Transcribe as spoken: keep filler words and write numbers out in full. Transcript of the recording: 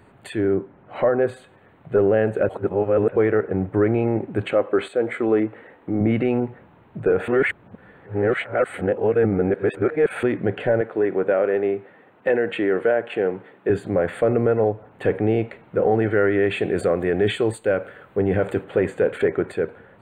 to harness the lens at the equator and bringing the chopper centrally, meeting the fleet mechanically without any energy or vacuum is my fundamental technique. The only variation is on the initial step when you have to place that phaco tip